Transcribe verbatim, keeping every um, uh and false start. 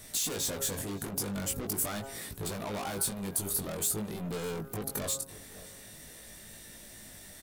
Tja, zou ik zeggen, je kunt naar Spotify. Daar zijn alle uitzendingen terug te luisteren in de podcast